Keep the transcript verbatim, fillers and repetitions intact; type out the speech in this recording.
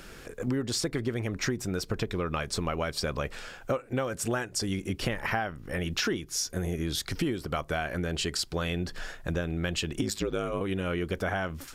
We were just sick of giving him treats in this particular night. So my wife said, like, oh, no, it's Lent, so you, you can't have any treats. And he was confused about that. And then she explained and then mentioned Easter, though, you know, you'll get to have